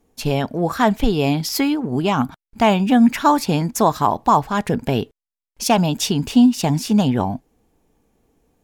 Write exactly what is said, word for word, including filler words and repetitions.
前武汉肺炎虽无恙，但仍超前做好爆发准备。下面请听详细内容。